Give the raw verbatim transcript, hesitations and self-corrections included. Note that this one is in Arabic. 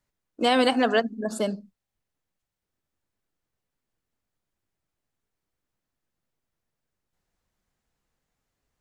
نعمل احنا براند نفسنا.